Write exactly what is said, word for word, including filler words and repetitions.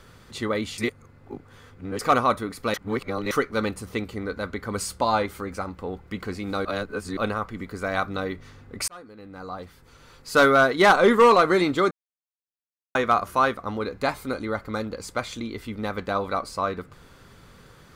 situation. It's kind of hard to explain. We can trick them into thinking that they've become a spy, for example, because he knows they're unhappy because they have no excitement in their life. So uh, yeah, overall I really enjoyed it. five out of five, and would definitely recommend it, especially if you've never delved outside of